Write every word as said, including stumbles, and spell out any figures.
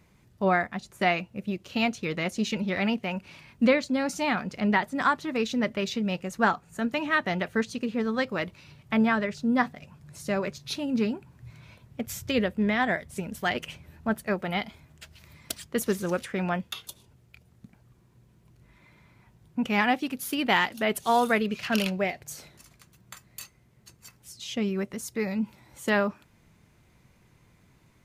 or I should say, if you can't hear this, you shouldn't hear anything, there's no sound. And that's an observation that they should make as well. Something happened. At first you could hear the liquid, and now there's nothing. So it's changing its state of matter, it seems like. Let's open it. This was the whipped cream one. Okay, I don't know if you could see that, but it's already becoming whipped. Let's show you with the spoon. So